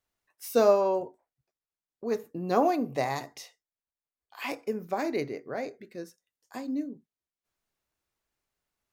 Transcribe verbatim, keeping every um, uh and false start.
So, with knowing that, I invited it, right? Because I knew.